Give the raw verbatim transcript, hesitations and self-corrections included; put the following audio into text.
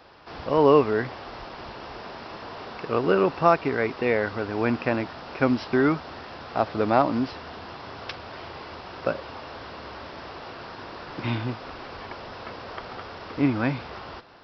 all over. Got a little pocket right there where the wind kind of comes through off of the mountains. But anyway.